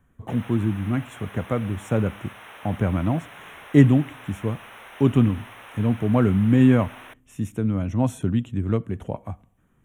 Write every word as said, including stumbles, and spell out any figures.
composé d'humains qui soient capables de s'adapter en permanence et donc qui soient autonomes. Et donc pour moi, le meilleur système de management, c'est celui qui développe les trois A.